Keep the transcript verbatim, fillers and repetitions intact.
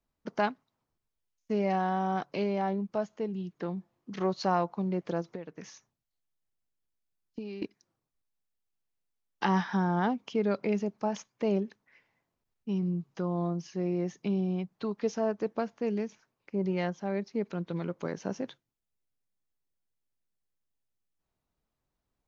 Torta sea, eh, hay un pastelito rosado con letras verdes. Sí, ajá, quiero ese pastel. Entonces, eh, tú que sabes de pasteles, quería saber si de pronto me lo puedes hacer.